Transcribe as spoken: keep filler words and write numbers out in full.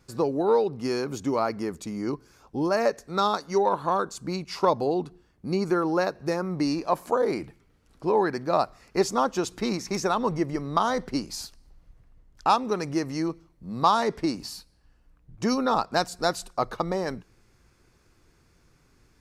As the world gives, do I give to you. Let not your hearts be troubled, neither let them be afraid. Glory to God. It's not just peace. He said, I'm going to give you my peace. I'm going to give you my peace. Do not. That's, that's a command.